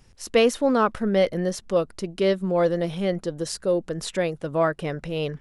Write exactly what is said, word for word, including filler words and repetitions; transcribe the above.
Space will not permit in this book to give more than a hint of the scope and strength of our campaign.